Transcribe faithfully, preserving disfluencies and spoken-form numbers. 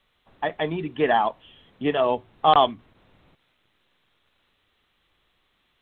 I, I need to get out, you know. Um,